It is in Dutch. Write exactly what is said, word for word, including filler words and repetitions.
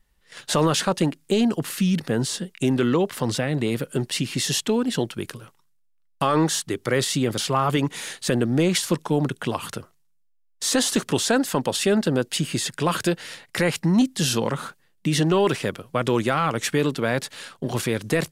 zal naar schatting één op vier mensen in de loop van zijn leven een psychische stoornis ontwikkelen. Angst, depressie en verslaving zijn de meest voorkomende klachten. zestig procent van patiënten met psychische klachten krijgt niet de zorg die ze nodig hebben, waardoor jaarlijks wereldwijd ongeveer